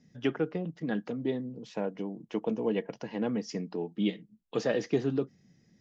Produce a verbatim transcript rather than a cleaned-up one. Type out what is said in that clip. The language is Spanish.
Yo creo que al final también, o sea, yo, yo cuando voy a Cartagena me siento bien. O sea, es que eso es lo